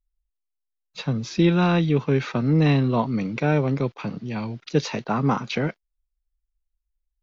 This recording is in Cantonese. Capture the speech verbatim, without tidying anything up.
陳師奶要去粉嶺樂明街搵個朋友一齊打麻雀